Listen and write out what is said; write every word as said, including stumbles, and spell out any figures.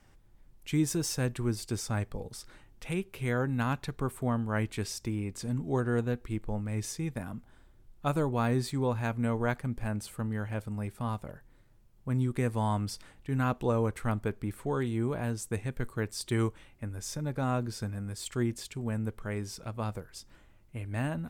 Jesus said to his disciples, "Take care not to perform righteous deeds in order that people may see them. Otherwise you will have no recompense from your heavenly Father. When you give alms, do not blow a trumpet before you, as the hypocrites do in the synagogues and in the streets to win the praise of others. Amen,